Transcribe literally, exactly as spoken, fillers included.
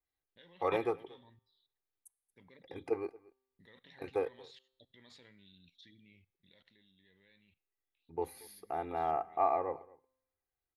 ايوه بقولك ولا انت انا جربت المهندس. طب جربت انت ب... جربت الحاجات اللي انت بره مصر، الاكل مثلا الصيني، الاكل الياباني، الاكل بص، انا المكسيكي. اقرب